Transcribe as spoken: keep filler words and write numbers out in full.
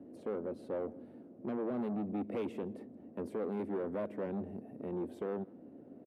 service. So, number one, they need to be patient, and certainly if you're a veteran and you've served,